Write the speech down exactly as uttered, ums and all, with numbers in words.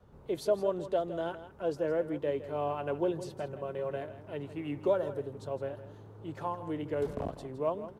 If someone's done that as their everyday car and they're willing to spend the money on it, and you, you've got evidence of it, you can't really go far too wrong.